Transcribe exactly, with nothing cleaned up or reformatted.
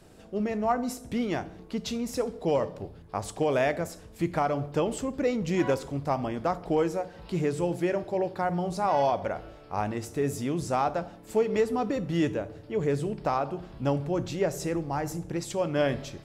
uma enorme espinha que tinha em seu corpo. As colegas ficaram tão surpreendidas com o tamanho da coisa que resolveram colocar mãos à obra. A anestesia usada foi mesmo a bebida e o resultado não podia ser o mais impressionante.